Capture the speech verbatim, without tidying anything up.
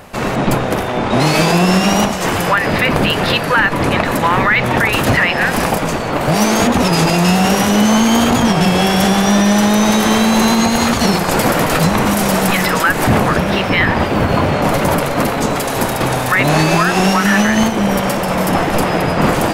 one fifty, keep left into long right three, tightens. Into left four, keep in. Right four, one hundred.